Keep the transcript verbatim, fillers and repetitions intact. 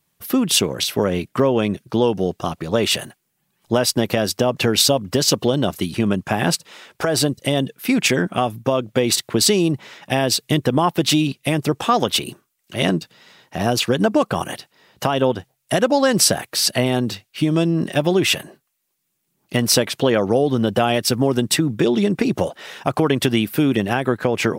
food source for a growing global population. Lesnick has dubbed her subdiscipline of the human past, present, and future of bug-based cuisine as entomophagy anthropology, and has written a book on it, titled Edible Insects and Human Evolution. Insects play a role in the diets of more than two billion people, according to the Food and Agriculture